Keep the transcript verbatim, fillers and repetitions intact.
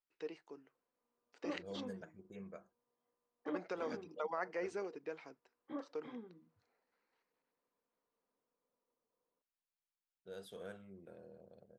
التاريخ كله في تاريخ اللي هو من البشريه. الناحيتين بقى. طب انت لو هت... لو معاك جايزه وهتديها لحد تختار مين؟ ده سؤال آه،